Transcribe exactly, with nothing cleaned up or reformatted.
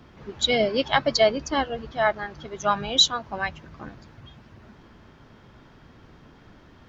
بودجه یک اپ جدید طراحی کردند که به جامعهشان کمک می‌کند.